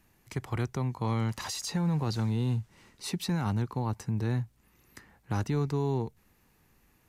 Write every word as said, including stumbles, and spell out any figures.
이렇게 버렸던 걸 다시 채우는 과정이 쉽지는 않을 것 같은데 라디오도